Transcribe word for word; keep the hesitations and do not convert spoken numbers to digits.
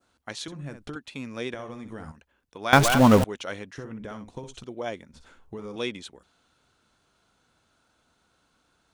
I soon had thirteen laid out on the ground, the last one of which I had driven down close to the wagons, where the ladies were.